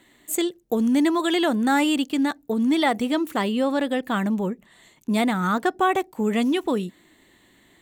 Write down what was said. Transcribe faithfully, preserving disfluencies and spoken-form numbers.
സിൽ ഒന്നിനു മുകളിൽ ഒന്നായി ഇരിക്കുന്ന ഒന്നിലധികം ഫ്ലൈഓവറുകൾ കാണുമ്പോൾ ഞാൻ ആകപ്പാടെ കുഴഞ്ഞുപോയി.